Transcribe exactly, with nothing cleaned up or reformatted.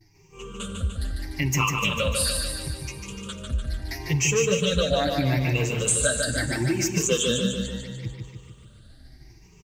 Entity dose. Ensure the handle locking mechanism is set to the release position